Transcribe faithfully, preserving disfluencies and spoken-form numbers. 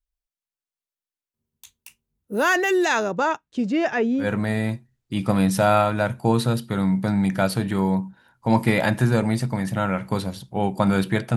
Ranar Laraba ki je a yi. Verme y comienza a hablar cosas, pero en, pues, en mi caso yo como que antes de dormir se comienzan a hablar cosas o cuando despiertan